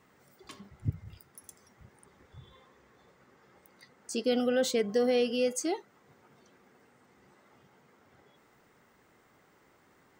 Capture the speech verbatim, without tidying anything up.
চিকেনগুলো সেদ্ধ হয়ে গিয়েছে।